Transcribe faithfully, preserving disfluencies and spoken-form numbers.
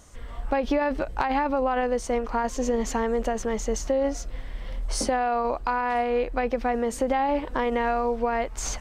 Like you have, I have a lot of the same classes and assignments as my sisters. So I, like if I miss a day, I know what